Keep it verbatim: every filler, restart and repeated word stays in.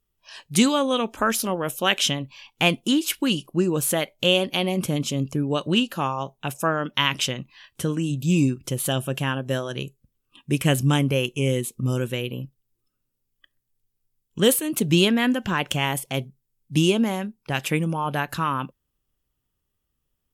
Do a little personal reflection, and each week we will set in an intention through what we call affirm action to lead you to self-accountability, because Monday is motivating. Listen to B M M the podcast at b m m dot trina mall dot com